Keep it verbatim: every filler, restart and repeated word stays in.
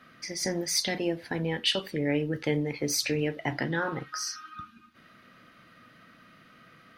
is in the study of financial theory within the history of economics.